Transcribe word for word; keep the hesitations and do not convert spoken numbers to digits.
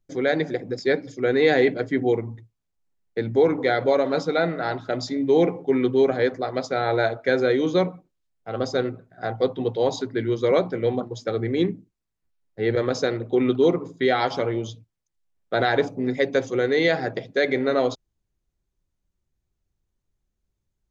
الفلاني في الإحداثيات الفلانية هيبقى فيه برج. البرج عبارة مثلا عن خمسين دور، كل دور هيطلع مثلا على كذا يوزر، على مثلا هنحط متوسط لليوزرات اللي هم المستخدمين، هيبقى مثلا كل دور فيه عشرة يوزر. فأنا عرفت إن الحتة الفلانية هتحتاج إن أنا